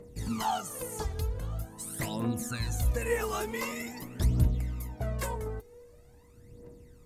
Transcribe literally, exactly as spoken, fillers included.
Нас солнце стрелами